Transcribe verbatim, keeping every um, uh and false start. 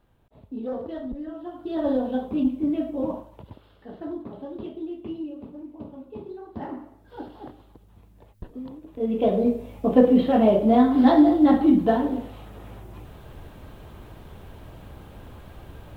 Ils ont perdu l'Argentine, l'Argentine ce n'est pas. Quand ça vous prend, ça vous casse les pieds, ça vous prend, ça vous casse longtemps. C'est décadé. On ne fait plus ça maintenant. On n'a plus de balles.